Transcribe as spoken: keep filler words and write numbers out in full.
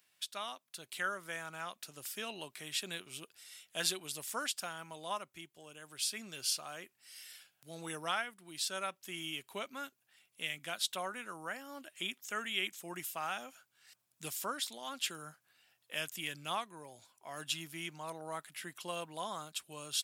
stop to caravan out to the field location. It was, as it was the first time a lot of people had ever seen this site. When we arrived, we set up the equipment and got started around eight thirty, eight forty-five. The first launcher at the inaugural R G V Model Rocketry Club launch was